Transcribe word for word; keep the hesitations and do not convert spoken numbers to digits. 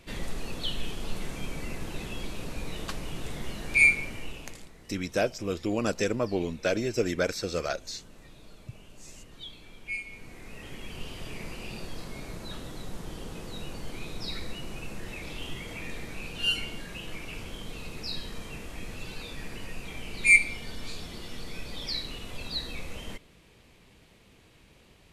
Activitats les duen a terme voluntàries de diverses edats.